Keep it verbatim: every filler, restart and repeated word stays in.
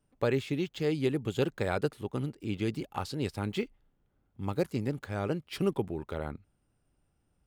پریشانی چھےٚ ییٚلہ بزرگ قیادت لوٗکن ہنٛد ایجٲدی آسن یژھان چھ مگر تہنٛدٮ۪ن خیالن چھنہٕ قبول کران۔